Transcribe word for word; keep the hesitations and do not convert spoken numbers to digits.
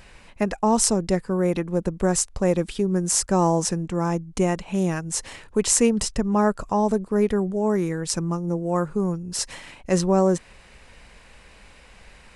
and also decorated with a breastplate of human skulls and dried dead hands, which seemed to mark all the greater warriors among the Warhoons, as well as